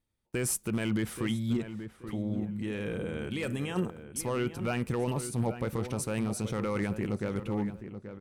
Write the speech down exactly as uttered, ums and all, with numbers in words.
Melby Free tog eh, ledningen, svarade ut Van Kronos som hoppade i första sväng och sen körde Örjan till och övertog.